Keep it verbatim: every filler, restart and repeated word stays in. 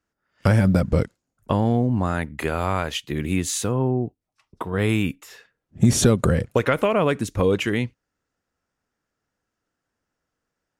I have that book. Oh my gosh, dude. He's so great. He's so great. Like, I thought I liked his poetry.